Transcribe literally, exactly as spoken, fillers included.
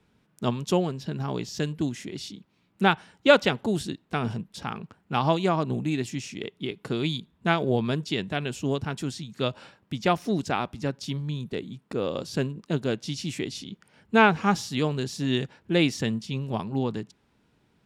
那我们中文称它为深度学习。那要讲故事当然很长，然后要努力的去学也可以。那我们简单的说，它就是一个比较复杂、比较精密的一个深那个机器学习。那它使用的是类神经网络的